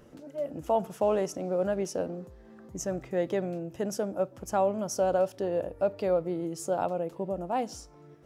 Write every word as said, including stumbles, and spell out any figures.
en form for forelæsning, hvor underviseren ligesom kører igennem pensum op på tavlen, og så er der ofte opgaver, vi sidder og arbejder i grupper undervejs.